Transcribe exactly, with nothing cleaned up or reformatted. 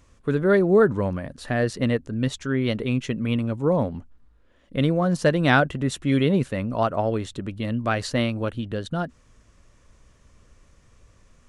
For the very word romance has in it the mystery and ancient meaning of Rome. Anyone setting out to dispute anything ought always to begin by saying what he does not